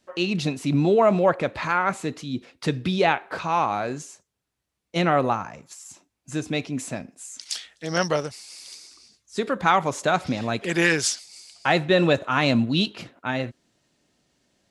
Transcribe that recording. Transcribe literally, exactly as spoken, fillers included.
agency, more and more capacity to be at cause in our lives. Is this making sense? Amen, brother. Super powerful stuff, man. Like it is. I've been with I Am Weak. I've